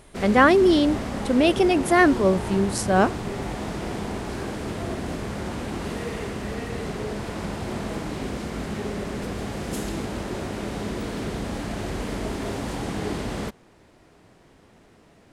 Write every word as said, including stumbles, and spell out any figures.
And I mean to make an example of you, sir.